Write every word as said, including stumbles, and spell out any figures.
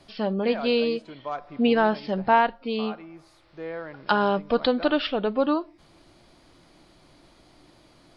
jsem lidi, mýval jsem party a potom to došlo do bodu,